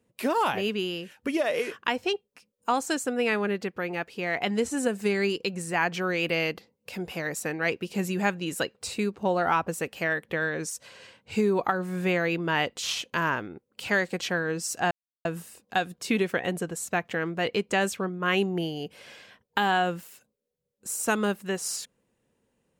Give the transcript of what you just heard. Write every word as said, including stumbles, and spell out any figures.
God. Maybe. But yeah. It, I think also something I wanted to bring up here, and this is a very exaggerated comparison, right? Because you have these like two polar opposite characters who are very much um, caricatures of, of of two different ends of the spectrum. But it does remind me of some of this